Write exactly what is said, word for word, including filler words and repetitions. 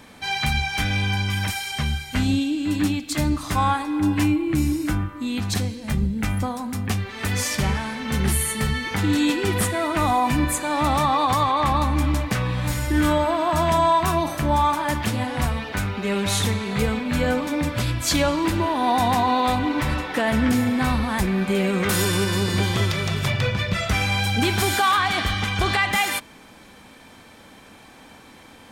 一阵寒雨一阵风，相思意匆匆，落花飘，流水悠悠，旧梦更难留。你不该